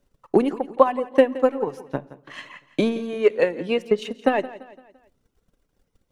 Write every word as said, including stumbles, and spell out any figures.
У них упали темпы роста. И э, если читать